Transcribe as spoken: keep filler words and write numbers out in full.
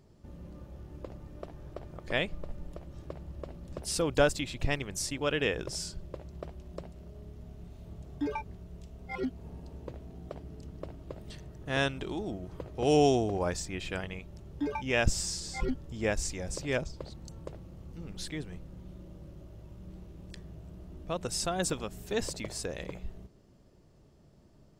Okay. It's so dusty she can't even see what it is. And, ooh. Oh, I see a shiny. Yes. Yes, yes, yes. Hmm, excuse me. About the size of a fist, you say?